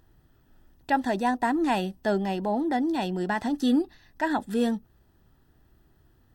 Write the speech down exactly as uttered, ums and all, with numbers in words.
Trong thời gian tám ngày, từ ngày bốn đến ngày mười ba tháng chín, các học viên